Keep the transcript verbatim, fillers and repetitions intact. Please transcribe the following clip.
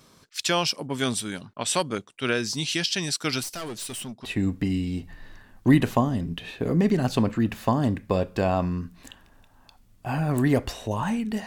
wciąż obowiązują. Osoby, które z nich jeszcze nie skorzystały w stosunku to be redefined, or maybe not so much redefined, but um, uh, reapplied?